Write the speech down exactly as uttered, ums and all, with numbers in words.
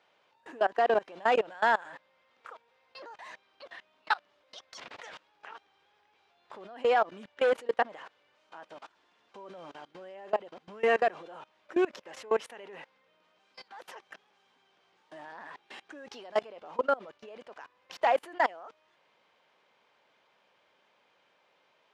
わかるわけないよな。この部屋を密閉するためだ。あとは炎が燃え上がれば燃え上がるほど空気が消費される。まさか。ああ、空気がなければ炎も消えるとか期待すんなよ。